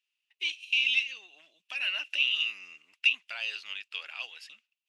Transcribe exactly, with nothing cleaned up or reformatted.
E ele o o Paraná tem tem praias no litoral, assim?